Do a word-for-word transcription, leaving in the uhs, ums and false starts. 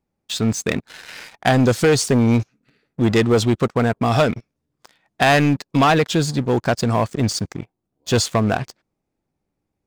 since then. And the first thing we did was we put one at my home. And my electricity bill cut in half instantly, just from that.